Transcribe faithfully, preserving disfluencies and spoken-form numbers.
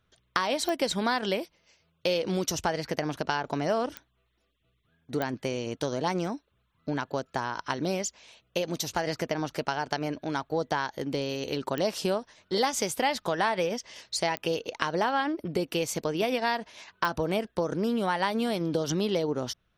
A eso hay que sumarle eh, muchos padres que tenemos que pagar comedor durante todo el año, una cuota al mes, eh, muchos padres que tenemos que pagar también una cuota del colegio, las extraescolares, o sea que hablaban de que se podía llegar a poner por niño al año en dos mil euros.